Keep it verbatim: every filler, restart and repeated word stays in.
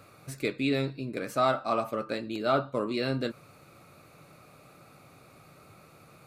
que piden ingresar a la fraternidad provienen del